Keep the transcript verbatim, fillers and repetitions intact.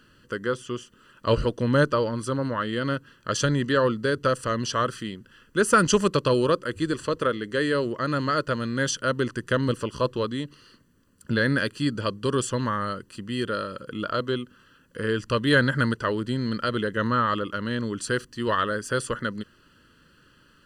تجسس او حكومات او انظمه معينه عشان يبيعوا الداتا، فمش عارفين. لسه هنشوف التطورات اكيد الفتره اللي جايه، وانا ما اتمناش ابل تكمل في الخطوه دي لان اكيد هتضر سمعه كبيره لابل. الطبيعي ان احنا متعودين من ابل يا جماعه على الامان والسيفتي، وعلى اساسه احنا بن